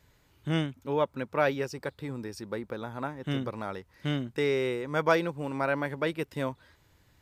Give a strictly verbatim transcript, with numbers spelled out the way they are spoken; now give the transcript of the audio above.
ਹੂੰ ਉਹ ਆਪਣੇ ਭਰਾ ਹੀ ਅਸੀਂ ਇਕੱਠੇ ਹੁੰਦੇ ਸੀ ਬਾਈ ਪਹਿਲਾਂ ਹੈ ਨਾ ਇੱਥੇ ਬਰਨਾਲੇ। ਤੇ ਮੈਂ ਬਾਈ ਨੂੰ ਫੋਨ ਮਾਰਿਆ, ਮੈਂ ਕਿਹਾ ਬਾਈ ਕਿੱਥੇ ਹੋ?